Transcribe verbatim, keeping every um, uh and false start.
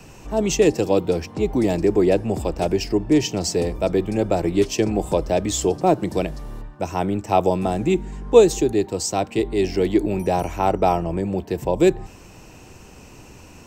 همیشه اعتقاد داشت یک گوینده باید مخاطبش رو بشناسه و بدونه برای چه مخاطبی صحبت میکنه و همین توانمندی باعث شده تا سبک اجرای اون در هر برنامه متفاوت